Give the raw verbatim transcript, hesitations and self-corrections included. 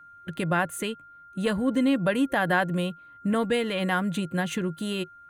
کے بعد سے یہود نے بڑی تعداد میں نوبل انعام جیتنا شروع کیے۔